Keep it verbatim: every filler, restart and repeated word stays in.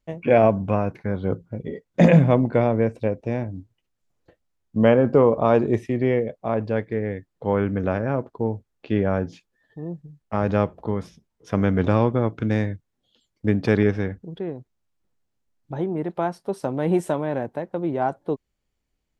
क्या आप बात कर रहे हो भाई? हम कहाँ व्यस्त रहते हैं। मैंने तो आज इसीलिए आज जाके कॉल मिलाया आपको कि आज हम्म। आज आपको स- समय मिला होगा अपने दिनचर्या से। अरे भाई, मेरे पास तो समय ही समय रहता है, कभी याद तो